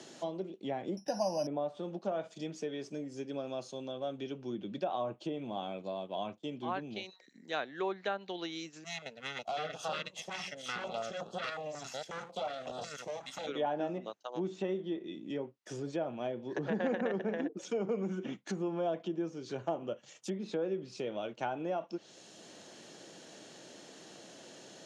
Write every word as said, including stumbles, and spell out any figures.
Yani ilk defa animasyonu bu kadar film seviyesinde izlediğim animasyonlardan biri buydu. Bir de Arcane vardı abi. Arcane duydun Arcane, mu? Ya LoL'den dolayı izleyemedim. Evet. Yani hani tamam. Bu şey yok kızacağım. Hayır bu kızılmayı hak ediyorsun şu anda. Çünkü şöyle bir şey var. Kendi yaptığı